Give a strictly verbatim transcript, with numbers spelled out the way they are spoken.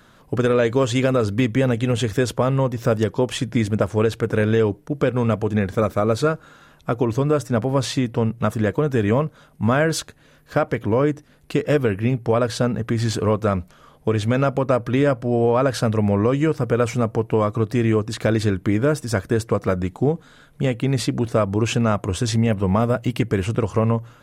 Ο πετρελαϊκός γίγαντας μπι πι ανακοίνωσε χθες πάνω ότι θα διακόψει τις μεταφορές πετρελαίου που περνούν από την Ερυθρά Θάλασσα, ακολουθώντας την απόφαση των ναυτιλιακών εταιριών Maersk, Hapag-Lloyd και Evergreen που άλλαξαν επίσης ρότα. Ορισμένα από τα πλοία που άλλαξαν δρομολόγιο θα περάσουν από το ακρωτήριο της Καλής Ελπίδας στις ακτές του Ατλαντικού, μια κίνηση που θα μπορούσε να προσθέσει μια εβδομάδα ή και περισσότερο χρόνο